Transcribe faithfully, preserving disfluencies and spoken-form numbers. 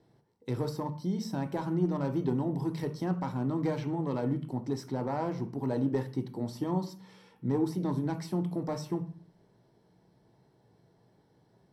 est ressenti, s'est incarné dans la vie de nombreux chrétiens par un engagement dans la lutte contre l'esclavage ou pour la liberté de conscience, mais aussi dans une action de compassion